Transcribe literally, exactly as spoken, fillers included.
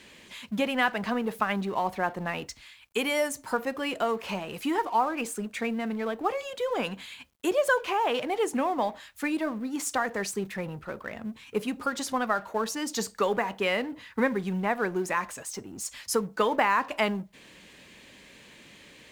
getting up and coming to find you all throughout the night. It is perfectly okay. If you have already sleep trained them and you're like, what are you doing? It is okay and it is normal for you to restart their sleep training program. If you purchase one of our courses, just go back in. Remember, you never lose access to these. So go back and